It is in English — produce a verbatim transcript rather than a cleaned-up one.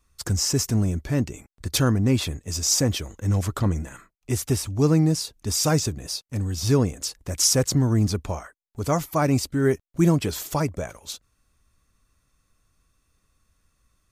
consistently impending, determination is essential in overcoming them. It's this willingness, decisiveness, and resilience that sets Marines apart. With our fighting spirit, we don't just fight battles.